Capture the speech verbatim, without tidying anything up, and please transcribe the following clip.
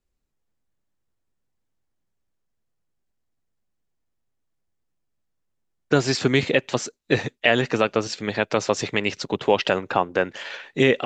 Das ist für mich etwas, äh, ehrlich gesagt, das ist für mich etwas, was ich mir nicht so gut vorstellen kann. Denn äh,